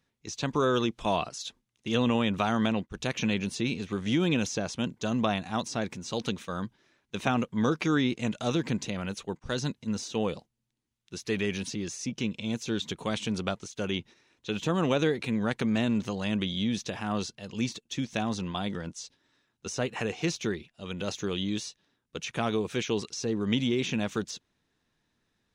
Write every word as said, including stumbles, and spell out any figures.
is temporarily paused. The Illinois Environmental Protection Agency is reviewing an assessment done by an outside consulting firm that found mercury and other contaminants were present in the soil. The state agency is seeking answers to questions about the study to determine whether it can recommend the land be used to house at least two thousand migrants. The site had a history of industrial use, but Chicago officials say remediation efforts